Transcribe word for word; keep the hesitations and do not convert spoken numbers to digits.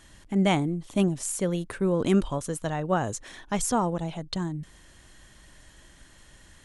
And then, thing of silly, cruel impulses that I was, I saw what I had done.